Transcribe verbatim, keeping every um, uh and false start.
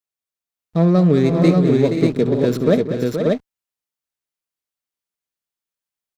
How long will it take to walk to Capital Square?